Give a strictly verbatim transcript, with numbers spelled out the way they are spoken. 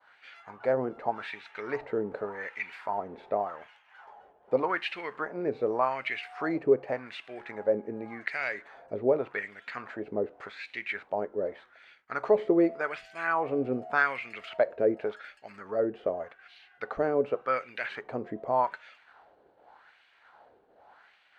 and Geraint Thomas's glittering career in fine style. The Lloyd's Tour of Britain is the largest free-to-attend sporting event in the U K, as well as being the country's most prestigious bike race. And across the week there were thousands and thousands of spectators on the roadside. The crowds at Burton Dasset Country Park